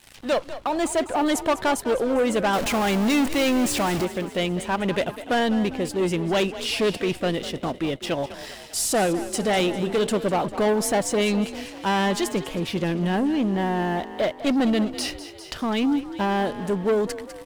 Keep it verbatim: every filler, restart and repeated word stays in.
Look, on this on this podcast, we're always about trying new things, trying different things, having a bit of fun, because losing weight should be fun, it should not be a chore. So today we're going to talk about goal setting, uh, just in case you don't know, in uh, imminent time, uh, the World